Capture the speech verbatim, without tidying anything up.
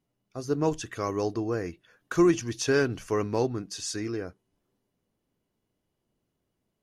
As the motor-car rolled away, courage returned for a moment to Celia.